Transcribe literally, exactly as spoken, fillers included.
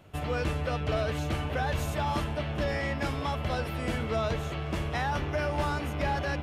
With the blush, fresh off the plane of my fuzzy rush, everyone's gathered